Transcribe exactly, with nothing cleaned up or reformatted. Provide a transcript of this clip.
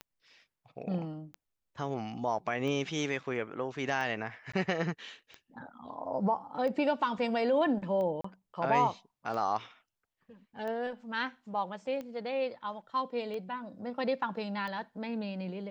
โอ้โหอืมถ้าผมบอกไปนี่พี่ไปคุยกับลูกพี่ได้เลยนะ อ๋อบอกเอ้ยพี่ก็ฟังเพลงวัยรุ่นโถขอเอ้ยบอกอ๋อเหรอเออมาบอกมาสิจะได้เอาเข้าเพลย์ลิสต์บ้างไม่ค่อยได้ฟังเพลงนานแล้วไม่มีในลิสต์